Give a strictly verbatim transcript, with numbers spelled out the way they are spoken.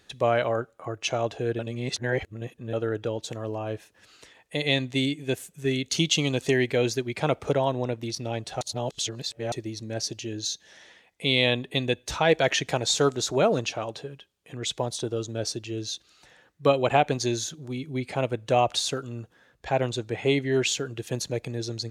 by our, our childhood and and other adults in our life. And the, the the teaching and the theory goes that we kind of put on one of these nine types to these messages. And, and the type actually kind of served us well in childhood in response to those messages. But what happens is we, we kind of adopt certain patterns of behavior, certain defense mechanisms,